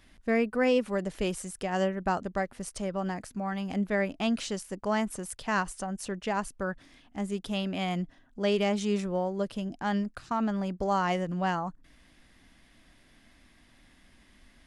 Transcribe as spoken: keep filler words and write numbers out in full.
Very grave were the faces gathered about the breakfast table next morning, and very anxious the glances cast on Sir Jasper as he came in, late as usual, looking uncommonly blithe and well.